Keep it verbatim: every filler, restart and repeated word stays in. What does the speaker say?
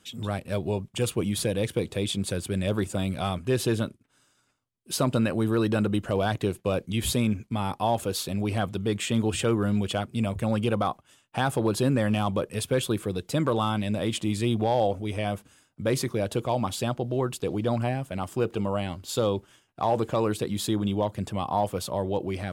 Right. Uh, well, just what you said, expectations has been everything. Um, this isn't something that we've really done to be proactive, but you've seen my office, and we have the big shingle showroom, which I, you know, can only get about half of what's in there now. But especially for the Timberline and the H D Z wall, we have basically I took all my sample boards that we don't have and I flipped them around. So all the colors that you see when you walk into my office are what we have